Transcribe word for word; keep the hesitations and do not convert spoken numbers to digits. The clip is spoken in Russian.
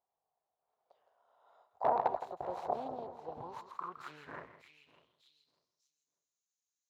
Комплекс упражнений для мышц груди.